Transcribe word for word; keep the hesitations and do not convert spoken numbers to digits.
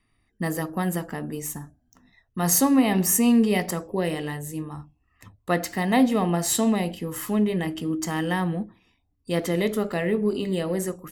Na za kwanza kabisa, masomo ya msingi yatakuwa ya lazima. Upatikanaji wa masomo ya kiufundi na kiutaalamu yataletwa karibu ili yaweze